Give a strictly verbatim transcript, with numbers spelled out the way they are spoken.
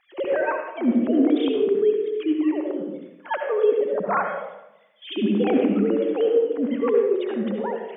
She began to breathe until it returned to life.